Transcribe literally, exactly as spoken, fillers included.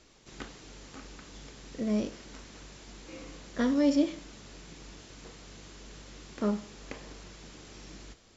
like !huh! what you say oh